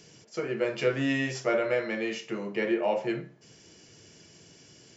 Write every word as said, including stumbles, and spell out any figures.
So eventually Spider-Man managed to get it off him.